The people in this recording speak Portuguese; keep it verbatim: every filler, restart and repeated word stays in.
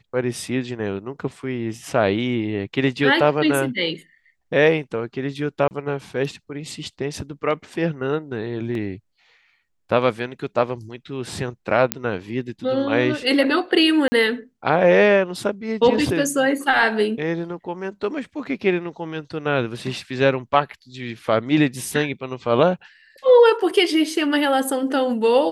parecidos, né? Eu nunca fui sair. Aquele dia eu Ai, que tava na. coincidência. É, então, aquele dia eu tava na festa por insistência do próprio Fernando, né? Ele tava vendo que eu tava muito centrado na vida e tudo Ah, mais. ele é meu primo, né? Ah, é, eu não sabia Poucas disso. Ele pessoas sabem. ele não comentou, mas por que que ele não comentou nada? Vocês fizeram um pacto de família, de sangue pra não falar? Não é porque a gente tem uma relação tão boa